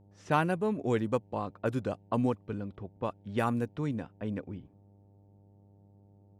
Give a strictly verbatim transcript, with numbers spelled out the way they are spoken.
ꯁꯥꯟꯅꯕꯝ ꯑꯣꯏꯔꯤꯕ ꯄꯥꯔꯛ ꯑꯗꯨꯗ ꯑꯃꯣꯠꯄ ꯂꯪꯊꯣꯛꯄ ꯌꯥꯝꯅ ꯇꯣꯏꯅ ꯑꯩꯅ ꯎꯏ꯫